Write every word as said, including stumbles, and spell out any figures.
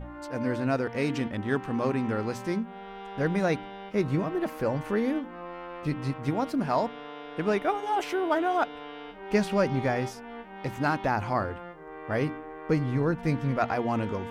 and there's another agent and you're promoting their listing, they're gonna be like, hey, do you want me to film for you? Do, do, do you want some help? They'd be like, oh, no, sure, why not? Guess what, you guys? It's not that hard, right? But you're thinking about, I want to go